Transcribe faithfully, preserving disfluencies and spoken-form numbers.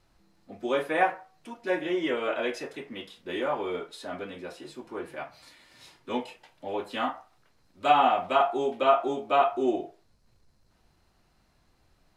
On pourrait faire toute la grille euh, avec cette rythmique. D'ailleurs, euh, c'est un bon exercice, vous pouvez le faire. Donc, on retient bas, bas, haut, bas, haut, bas, haut.